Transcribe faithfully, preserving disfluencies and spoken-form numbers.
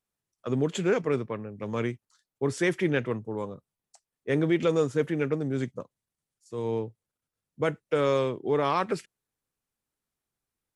அது முடிச்சுட்டு அப்புறம் இது பண்ணுன்ற மாதிரி ஒரு சேஃப்டி நெட் ஒன்று போடுவாங்க. எங்க வீட்டில் வந்து அந்த சேஃப்டி நெட் வந்து மியூசிக் தான். ஸோ பட் ஒரு ஆர்டிஸ்ட்